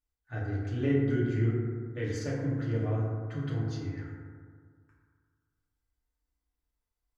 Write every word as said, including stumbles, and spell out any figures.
Avec l'aide de Dieu, elle s'accomplira tout entière.